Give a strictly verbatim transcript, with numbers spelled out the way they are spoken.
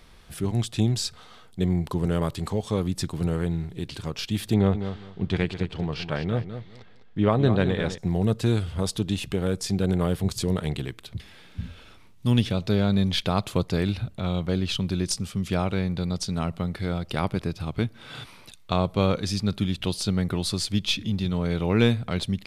Führungsteams, neben Gouverneur Martin Kocher, Vizegouverneurin Edeltraud Stiftinger und Direktor Thomas Steiner. Wie waren denn deine ersten Monate? Hast du dich bereits in deine neue Funktion eingelebt? Nun, ich hatte ja einen Startvorteil, weil ich schon die letzten fünf Jahre in der Nationalbank gearbeitet habe. Aber es ist natürlich trotzdem ein großer Switch in die neue Rolle als Mitglied